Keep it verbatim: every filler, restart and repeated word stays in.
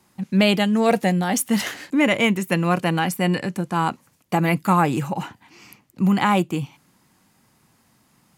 meidän nuorten naisten, meidän entisten nuorten naisten tota, tämmöinen kaiho. Mun äiti